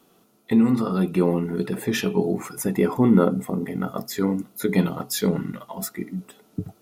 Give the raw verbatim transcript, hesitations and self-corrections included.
In unserer Region wird der Fischerberuf seit Jahrhunderten von Generation zu Generation ausgeübt.